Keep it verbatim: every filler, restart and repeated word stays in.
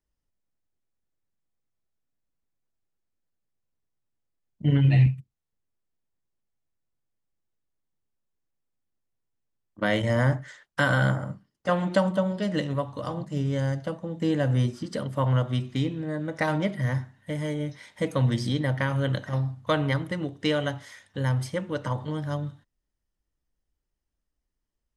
Ừ. Vậy hả? À, trong trong trong cái lĩnh vực của ông thì à, trong công ty là vị trí trưởng phòng là vị trí nó nó cao nhất hả? Hay hay hay còn vị trí nào cao hơn nữa không? Còn nhắm tới mục tiêu là làm sếp của tổng luôn không?